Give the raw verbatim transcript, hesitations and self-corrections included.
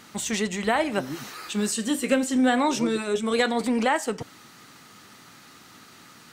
Au sujet du live, oui. Je me suis dit, c'est comme si maintenant je me, je me regarde dans une glace pour